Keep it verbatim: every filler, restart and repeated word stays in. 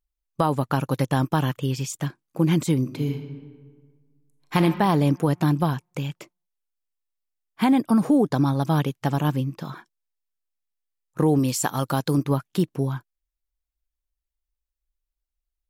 Vauva karkotetaan paratiisista, kun hän syntyy. Hänen päälleen puetaan vaatteet. Hänen on huutamalla vaadittava ravintoa. Ruumiissa alkaa tuntua kipua.